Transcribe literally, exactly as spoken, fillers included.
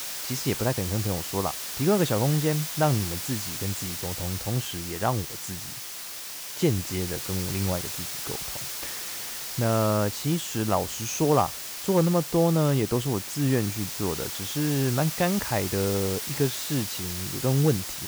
其实也不太敢跟朋友说啦，提供一个小空间，让你们自己跟自己沟通，同时也让我自己间接的跟我另外一个自己沟通。那其实老实说啦，做了那么多呢，也都是我自愿去做的，只是蛮感慨的一个事情，有个问题，